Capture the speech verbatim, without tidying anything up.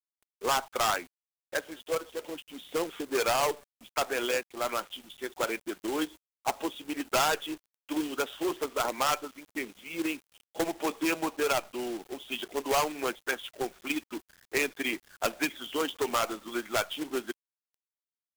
lá atrás. Essa história que a Constituição Federal estabelece lá no artigo cento e quarenta e dois a possibilidade do, das Forças Armadas intervirem como poder moderador, ou seja, quando há uma espécie de conflito entre as decisões tomadas do Legislativo e do Executivo,